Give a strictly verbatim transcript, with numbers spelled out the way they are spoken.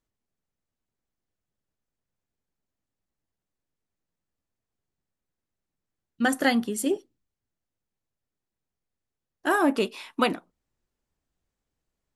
Más tranqui, ¿sí? Ah, ok. Bueno,